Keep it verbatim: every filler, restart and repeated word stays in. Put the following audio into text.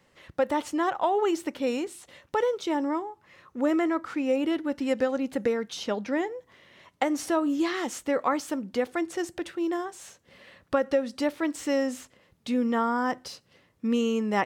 But that's not always the case. But in general, women are created with the ability to bear children. And so, yes, there are some differences between us, but those differences do not mean that